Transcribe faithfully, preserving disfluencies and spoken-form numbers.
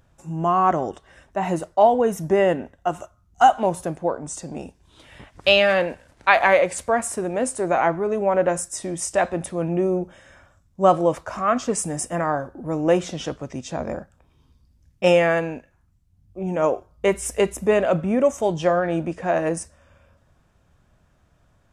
modeled, that has always been of utmost importance to me. And I, I expressed to the mister that I really wanted us to step into a new level of consciousness in our relationship with each other. And, you know, it's it's been a beautiful journey because